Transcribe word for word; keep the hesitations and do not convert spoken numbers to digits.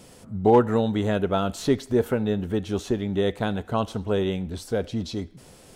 boardroom, we had about six different individuals sitting there kind of contemplating the strategic